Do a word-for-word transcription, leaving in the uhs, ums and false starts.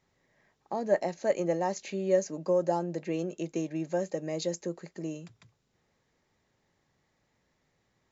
all the effort in the last three years would go down the drain if they reverse the measures too quickly